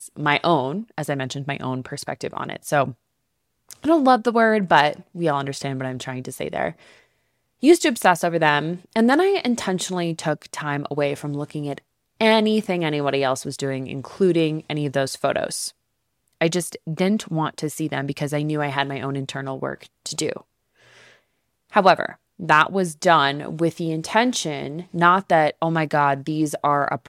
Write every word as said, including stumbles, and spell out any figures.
my own, as I mentioned, my own perspective on it. So I don't love the word, but we all understand what I'm trying to say there. Used to obsess over them. And then I intentionally took time away from looking at anything anybody else was doing, including any of those photos. I just didn't want to see them because I knew I had my own internal work to do. However, that was done with the intention, not that, oh my God, these are a